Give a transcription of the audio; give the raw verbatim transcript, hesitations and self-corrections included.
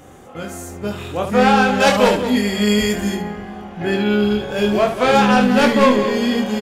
بسبح وفاء لكم ايدي بالقلب وفاء لكم.